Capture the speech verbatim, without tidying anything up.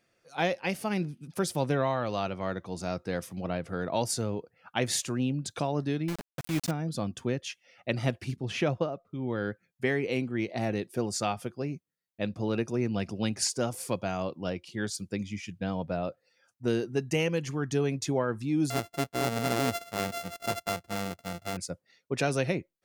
I, I find, first of all, there are a lot of articles out there from what I've heard. Also, I've streamed Call of Duty a few times on Twitch and had people show up who were very angry at it philosophically and politically, and like link stuff about like, here's some things you should know about the the damage we're doing to our views with people and stuff. Which I was like, hey,